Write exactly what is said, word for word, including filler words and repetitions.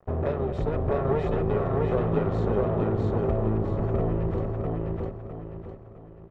and separated from yourself.